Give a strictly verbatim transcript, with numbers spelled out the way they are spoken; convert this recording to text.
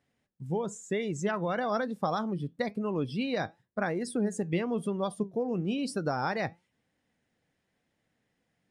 vocês. E agora é hora de falarmos de tecnologia. Para isso, recebemos o nosso colunista da área,